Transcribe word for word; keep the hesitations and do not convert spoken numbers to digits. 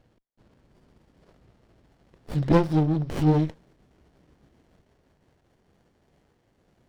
Тебя зовут Джой.